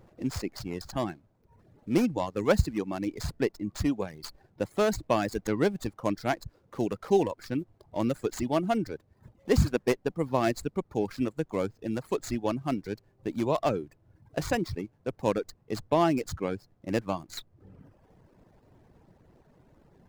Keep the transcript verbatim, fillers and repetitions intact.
in six years' time. Meanwhile, the rest of your money is split in two ways. The first buys a derivative contract called a call option on the F T S E one hundred. This is the bit that provides the proportion of the growth in the F T S E one hundred that you are owed. Essentially, the product is buying its growth in advance.